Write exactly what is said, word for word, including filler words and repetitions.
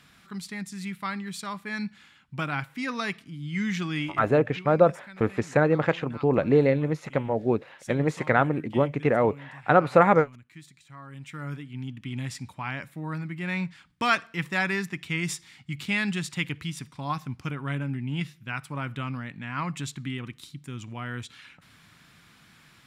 circumstances you find yourself in, but I feel like usually مع ذلك شنايدر في في السنه دي ما خدش البطوله ليه؟ لان ميسي كان موجود، لان ميسي كان عامل اجوان كتير قوي. انا بصراحه ب... intro that you need to be nice and quiet for in the beginning, but if that is the case, you can just take a piece of cloth and put it right underneath. That's what I've done right now, just to be able to keep those wires